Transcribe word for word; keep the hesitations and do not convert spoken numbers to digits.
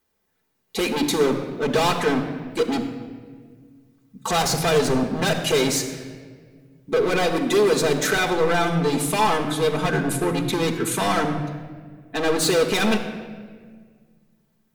take me to a, a doctor and get me classified as a nutcase. But what I would do is I'd travel around the farm, because we have a one hundred forty-two acre farm, and I would say, okay, I'm going to